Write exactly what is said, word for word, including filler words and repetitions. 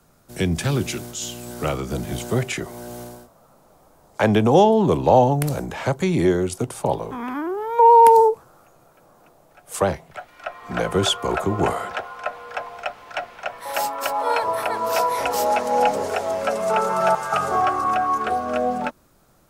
intelligence rather than his virtue. And in all the long and happy years that followed, Frank never spoke a word.